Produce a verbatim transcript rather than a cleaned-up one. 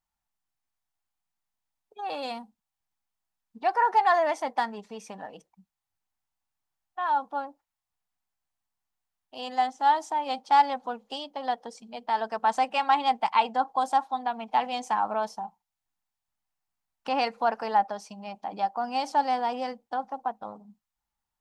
Sí, yo creo que no debe ser tan difícil, ¿lo viste? No, pues, y la salsa y echarle el pulquito y la tocineta. Lo que pasa es que imagínate, hay dos cosas fundamental bien sabrosas, que es el puerco y la tocineta. Ya con eso le da ahí el toque para todo.